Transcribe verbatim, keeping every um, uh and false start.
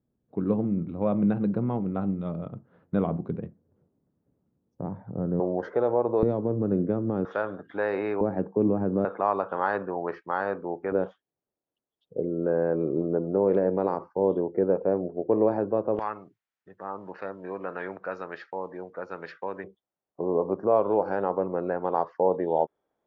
كلهم اللي هو منها نتجمع ومنها ن- نلعب وكده يعني. صح يعني، والمشكلة برضه ايه عقبال ما نتجمع فاهم، بتلاقي ايه واحد كل واحد بقى يطلع لك ميعاد ومش ميعاد وكده. ال- ال- ان هو يلاقي ملعب فاضي وكده فاهم، وكل واحد بقى طبعا يبقى عنده فاهم، يقول انا يوم كذا مش فاضي، يوم كذا مش فاضي، وبيبقى بيطلع الروح يعني عقبال ما نلاقي ملعب فاضي.